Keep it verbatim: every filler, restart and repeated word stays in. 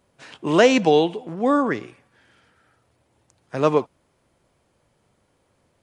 labeled worry. I love what